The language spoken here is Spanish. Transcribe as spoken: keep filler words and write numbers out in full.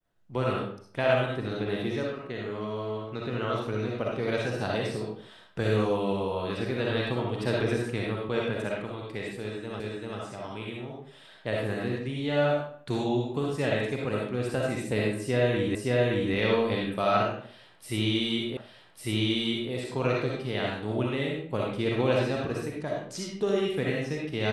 Bueno, claramente nos beneficia porque no, no terminamos perdiendo el partido gracias a eso, pero yo sé que también hay como muchas veces que uno puede pensar como que esto es demasiado, es demasiado mínimo y al final del día tú considerarías que por ejemplo esta asistencia de video, el V A R, sí, sí es correcto que anule cualquier gol, así sea por este cachito de diferencia que